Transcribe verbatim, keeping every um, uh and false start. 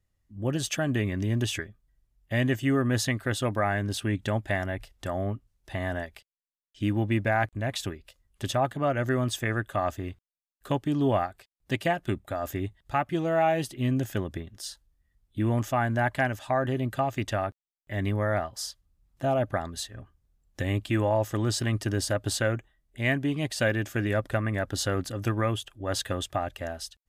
what is trending in the industry. And if you were missing Chris O'Brien this week, don't panic. Don't panic. He will be back next week to talk about everyone's favorite coffee, Kopi Luwak, the cat poop coffee popularized in the Philippines. You won't find that kind of hard-hitting coffee talk anywhere else. That I promise you. Thank you all for listening to this episode and being excited for the upcoming episodes of the Roast West Coast podcast.